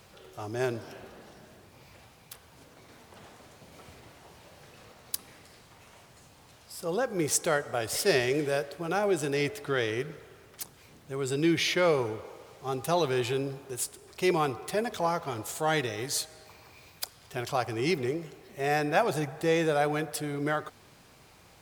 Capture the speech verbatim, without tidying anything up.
Amen. So let me start by saying that when I was in eighth grade, there was a new show on television that came on ten o'clock on Fridays, ten o'clock in the evening, and that was a day that I went to Maricopa.